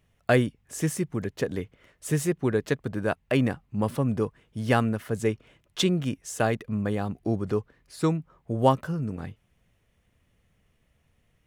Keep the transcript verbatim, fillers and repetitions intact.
ꯑꯩ ꯁꯤꯁꯤꯄꯨꯔꯗ ꯆꯠꯂꯦ ꯁꯤꯁꯤꯄꯨꯔꯗ ꯆꯠꯄꯗꯨꯗ ꯑꯩꯅ ꯃꯐꯝꯗꯣ ꯌꯥꯝꯅ ꯐꯖꯩ ꯆꯤꯡꯒꯤ ꯁꯥꯏꯠ ꯃꯌꯥꯝ ꯎꯕꯗꯣ ꯁꯨꯝ ꯋꯥꯈꯜ ꯅꯨꯡꯉꯥꯏ꯫